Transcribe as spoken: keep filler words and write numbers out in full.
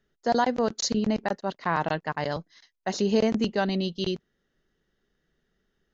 Dylai fod tri neu bedwar car ar gael, felly hen ddigon i ni gyd.